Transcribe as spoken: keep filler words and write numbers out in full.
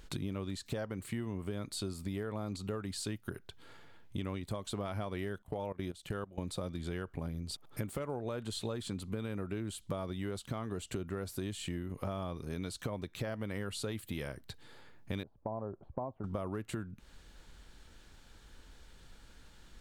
you know, these cabin fume events is the airline's dirty secret. You know, he talks about how the air quality is terrible inside these airplanes. And federal legislation's been introduced by the U S Congress to address the issue, uh, and it's called the Cabin Air Safety Act. And it's sponsored by Richard